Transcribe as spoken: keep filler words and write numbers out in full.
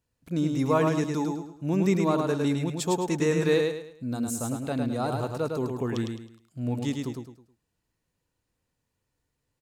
ನೀ ದಿವಾಳಿಯದ್ದು ಮುಂದಿನ ವಾರದಲ್ಲಿ ಮುಚ್ಚೋಗ್ತಿದೆ ಅಂದ್ರೆ ನನ್ ಸಂಕಟನ್ ಯಾರ್ ಹತ್ರ ತೋಡ್ಕೊಳ್ಳಿ, ಮುಗೀತು.